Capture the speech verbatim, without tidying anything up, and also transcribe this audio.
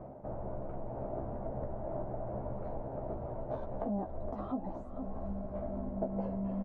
No, Thomas.